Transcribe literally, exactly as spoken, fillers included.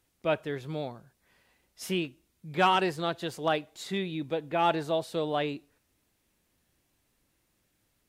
but there's more. See, God is not just light to you, but God is also light